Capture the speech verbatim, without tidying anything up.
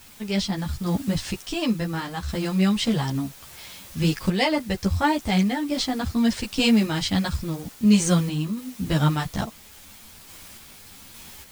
אנרגיה שאנחנו מפיקים במהלך היום-יום שלנו. והיא כוללת בתוכה את האנרגיה שאנחנו מפיקים ממה שאנחנו ניזונים ברמת